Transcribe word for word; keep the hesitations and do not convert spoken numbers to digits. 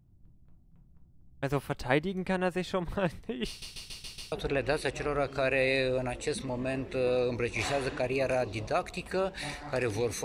Also verteidigen kann er sich schon mal nicht. Sfaturile de astea celor care în acest moment îmbrăcișează cariera didactică, care vor